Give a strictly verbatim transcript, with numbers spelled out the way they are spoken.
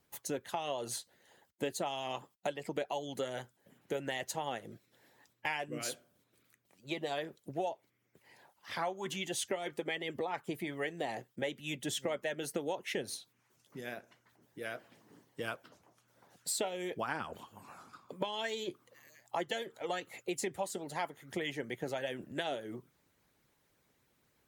to cars that are a little bit older than their time. And, right. you know, what? How would you describe the Men in Black if you were in there? Maybe you'd describe them as the Watchers. Yeah, yeah, yeah. So, wow. My, I don't, like, it's impossible to have a conclusion because I don't know.